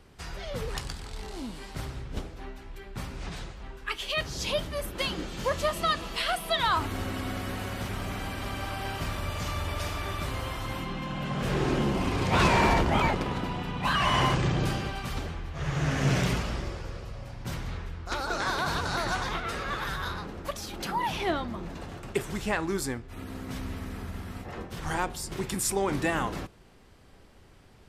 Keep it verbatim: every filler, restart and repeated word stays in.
I can't shake this thing! We're just not fast enough! What did you do to him? If we can't lose him, perhaps we can slow him down.